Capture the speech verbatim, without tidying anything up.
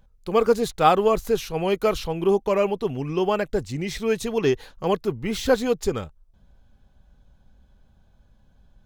তোমার কাছে স্টার ওয়ার্সের সময়কার সংগ্রহ করার মতো মূল্যবান একটা জিনিস রয়েছে বলে আমার তো বিশ্বাসই হচ্ছে না!